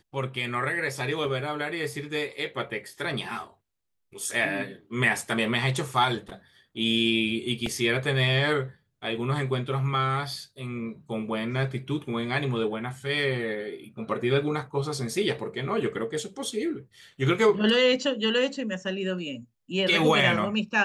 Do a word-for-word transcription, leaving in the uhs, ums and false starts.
porque no regresar y volver a hablar y decirte, epa, te he extrañado. O sea, Sí. me has, también me has hecho falta. Y, y quisiera tener algunos encuentros más en- con buena actitud, con buen ánimo, de buena fe y compartir algunas cosas sencillas. ¿Por qué no? Yo creo que eso es posible. Yo creo que, Yo lo he hecho, yo lo he hecho y me ha salido bien. Y he qué recuperado bueno. amistad.